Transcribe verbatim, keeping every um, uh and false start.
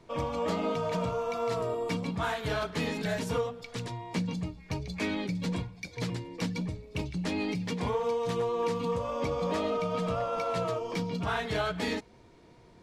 Oh, mind your business, oh. Oh, mind your business.